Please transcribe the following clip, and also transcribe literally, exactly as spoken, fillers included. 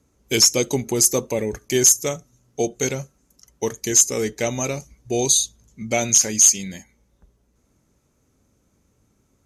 Está compuesta para orquesta, ópera, orquesta de cámara, voz, danza y cine.